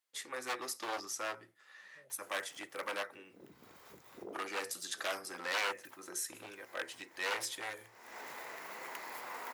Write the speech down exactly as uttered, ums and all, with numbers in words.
mas é gostoso, sabe? Essa parte de trabalhar com projetos de carros elétricos, assim, a parte de teste é,